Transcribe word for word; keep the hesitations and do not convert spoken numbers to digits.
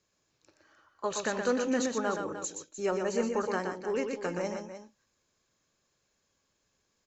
Els cantons més coneguts i el més important políticament